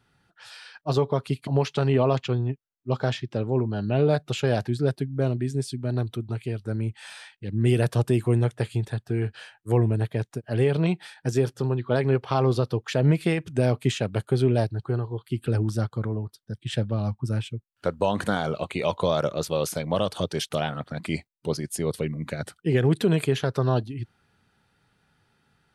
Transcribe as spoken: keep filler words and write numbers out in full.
Azok, akik a mostani alacsony lakáshitel volumen mellett a saját üzletükben, a bizniszükben nem tudnak érdemi, ilyen mérethatékonynak tekinthető volumeneket elérni, ezért mondjuk a legnagyobb hálózatok semmiképp, de a kisebbek közül lehetnek olyanok, akik lehúzzák a rolót, tehát kisebb vállalkozások. Tehát banknál, aki akar, az valószínűleg maradhat, és találnak neki pozíciót vagy munkát. Igen, úgy tűnik, és hát a nagy